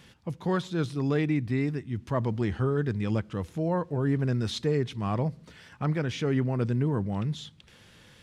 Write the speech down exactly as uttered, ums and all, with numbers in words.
Of course, there's the Lady D that you've probably heard in the Electro four or even in the Stage model. I'm going to show you one of the newer ones.